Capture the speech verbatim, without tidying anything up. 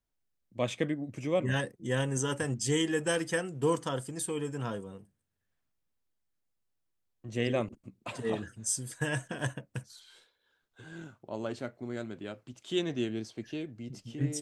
Başka bir ipucu var mı? Ya, yani zaten C ile derken dört harfini söyledin hayvanın. C, Ceylan. Ceylan. Süper. Vallahi hiç aklıma gelmedi ya. Bitkiye ne diyebiliriz peki? Bitki.